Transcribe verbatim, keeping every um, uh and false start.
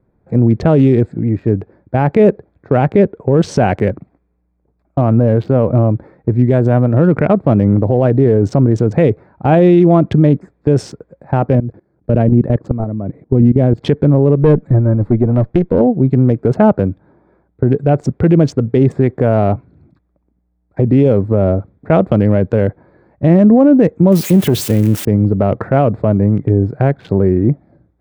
and we tell you if you should back it, track it, or sack it on there. So um, if you guys haven't heard of crowdfunding, the whole idea is somebody says, hey, I want to make this happen, but I need X amount of money. Well, you guys chip in a little bit, and then if we get enough people, we can make this happen. That's pretty much the basic uh, idea of uh, crowdfunding right there. And one of the most interesting things about crowdfunding is actually